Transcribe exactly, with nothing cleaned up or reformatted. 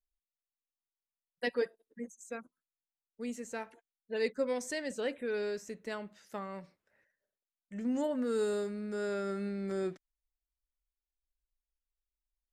D'à côté, oui, c'est ça. Oui, c'est ça. J'avais commencé, mais c'est vrai que c'était un p enfin, l'humour me me me